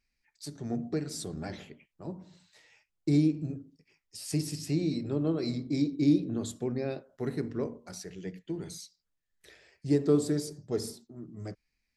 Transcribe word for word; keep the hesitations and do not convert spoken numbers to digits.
Es como un personaje, ¿no? Y sí, sí, sí, no, no, no, y, y, y nos pone a, por ejemplo, a hacer lecturas. Y entonces, pues, me